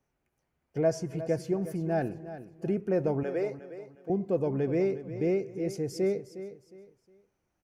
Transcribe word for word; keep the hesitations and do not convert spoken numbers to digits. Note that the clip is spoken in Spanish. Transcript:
Clasificación final doble u doble u doble u punto w b s c